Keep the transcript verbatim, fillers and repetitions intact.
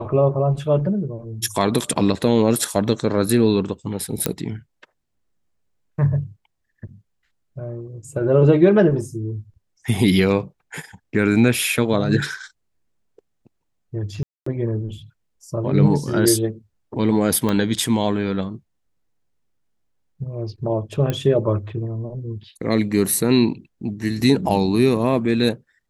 Baklava falan çıkardınız mı? Çıkardık. Allah'tan onları çıkardık. Rezil olurduk anasını satayım. Ay, Serdar Hoca görmedi mi sizi? Yo. Gördüğünde şok olacak. Gerçi görevdir. Salı Oğlum günü o, sizi es görecek. oğlum o Esma ne biçim ağlıyor lan. Mal çok her şeyi abartıyor. Anlamıyorum ki. Kral görsen bildiğin ağlıyor ha böyle.